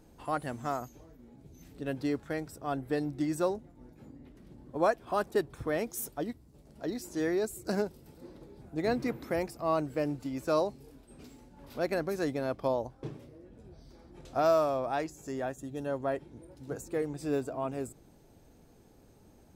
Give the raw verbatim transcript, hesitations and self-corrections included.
Haunt him, huh? Gonna do pranks on Vin Diesel? What? Haunted pranks? Are you are you serious? You're gonna do pranks on Vin Diesel? What kind of pranks are you gonna pull? Oh, I see, I see. You're gonna write scary messages on his